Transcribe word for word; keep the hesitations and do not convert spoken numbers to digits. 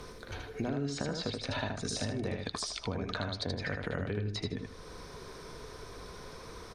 None of the sensors have the same defects when it comes to interoperability.